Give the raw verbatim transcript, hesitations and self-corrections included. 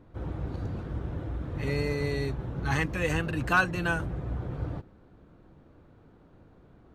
eh, la gente de Henry Cárdenas,